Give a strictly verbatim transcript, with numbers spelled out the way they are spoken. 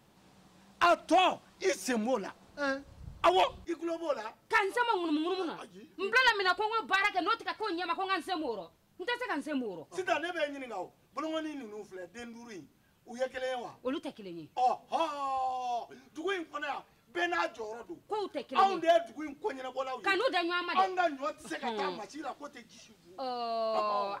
Attends, il se mot là. Hein? Awo, il globo là. Kansama munumuna. Mbala mina kongo baraka noti ka konya makonga nsemoro. Ntase kan nsemoro. Sita nebe nyini ngao. Bolongoni ni nufle denduri. Uyekele wa. Olutekele. Oh, ha. Dugu inkona bena joro do. Ko utekele. Aunde dugu inkonya na bola uyi. Kanu da nyama de. Anga nyoti se ka ta machira ko te jishu. Oh.